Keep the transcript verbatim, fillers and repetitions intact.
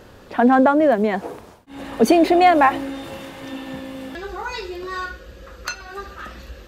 尝尝当地的面。我请你吃面吧。馒头也行啊。